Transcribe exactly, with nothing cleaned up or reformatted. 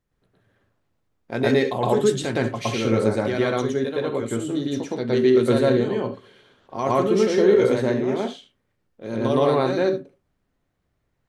Yani Arto cidden aşırı özel. Diğer Android'lere bakıyorsun, bir çok da bir özel yanı yok. Arto'nun şöyle bir özelliği var. Ee, normalde